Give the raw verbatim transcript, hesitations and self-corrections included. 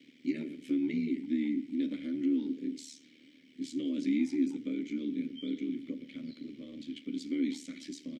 You know, for me, the you know the hand drill, it's it's not as easy as the bow drill. You know, the bow drill, you've got mechanical advantage, but it's a very satisfying